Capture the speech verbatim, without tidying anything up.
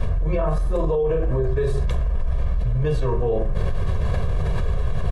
we are still loaded with this miserable